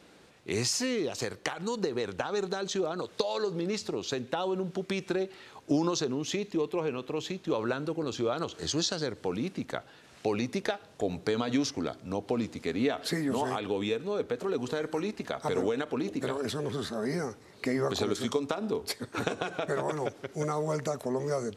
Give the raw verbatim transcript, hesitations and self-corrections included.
es eh, acercarnos de verdad, verdad al ciudadano. Todos los ministros sentados en un pupitre, unos en un sitio, otros en otro sitio, hablando con los ciudadanos. Eso es hacer política. Política con P mayúscula, no politiquería. Sí, yo no, sé. Al gobierno de Petro le gusta ver política, ah, pero, pero buena política. Pero eso no se sabía. Que iba pues a se lo estoy contando. Pero bueno, una vuelta a Colombia de